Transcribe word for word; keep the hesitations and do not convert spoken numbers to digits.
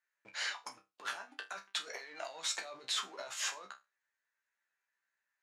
und brandaktuellen Ausgabe zu Erfolg